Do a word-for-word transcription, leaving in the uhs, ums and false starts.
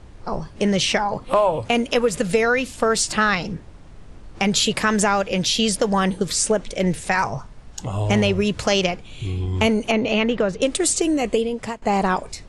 in the show. Oh. And it was the very first time. And she comes out and she's the one who slipped and fell. Oh. And they replayed it. Mm. And and Andy goes, interesting that they didn't cut that out.